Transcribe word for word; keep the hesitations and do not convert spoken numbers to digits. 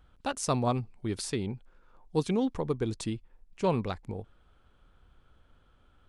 That someone, we have seen, was in all probability John Blackmore.